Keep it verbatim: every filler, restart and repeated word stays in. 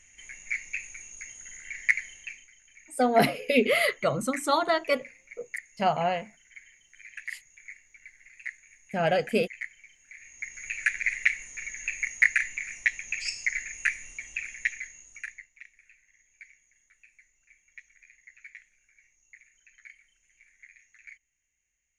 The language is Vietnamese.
Xong rồi trộn sốt sốt á cái, trời ơi, trời ơi thì